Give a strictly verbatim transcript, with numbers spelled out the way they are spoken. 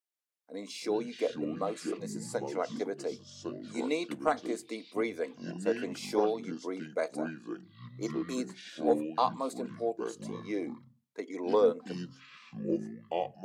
and ensure you get the most from this essential activity. You need to practice deep breathing, so to ensure you breathe better. It is of utmost importance to you that you learn to